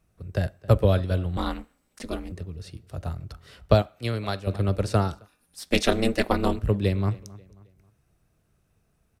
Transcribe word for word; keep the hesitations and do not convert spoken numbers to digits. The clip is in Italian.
con te, proprio a livello umano. Sicuramente quello sì, fa tanto. Poi io immagino che una persona, specialmente quando ha un problema,